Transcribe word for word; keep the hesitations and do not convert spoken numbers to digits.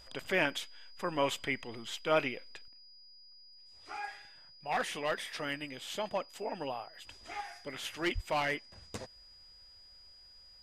self-defense for most people who study it. Martial arts training is somewhat formalized, but a street fight